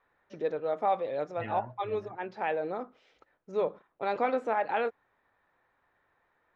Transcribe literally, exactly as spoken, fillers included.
studiert hat oder VWL. Das waren auch Ja, immer ja, nur so ja. Anteile, ne? So, und dann konntest du halt alles